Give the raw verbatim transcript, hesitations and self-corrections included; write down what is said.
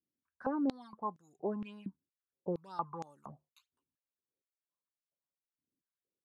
Kanu Nwankwo bụ onye ọgba bọọlụ.